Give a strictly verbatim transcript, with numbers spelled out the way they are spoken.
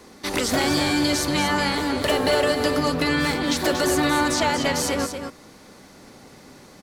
Признание не смелое, проберут до глубины, чтобы замолчать для всех.